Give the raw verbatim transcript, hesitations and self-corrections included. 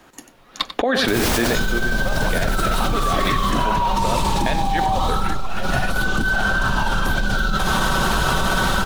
Portsmouth didn't include his podcast and Abu Dhabi, and Gibraltar.